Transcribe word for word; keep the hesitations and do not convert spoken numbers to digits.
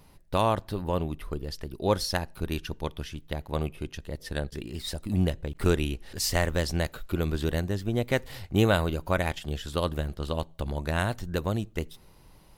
tart, van úgy, hogy ezt egy ország köré csoportosítják, van úgy, hogy csak egyszerűen az évszak ünnepei köré szerveznek különböző rendezvényeket. Nyilván, hogy a karácsony és az advent az adta magát, de van itt egy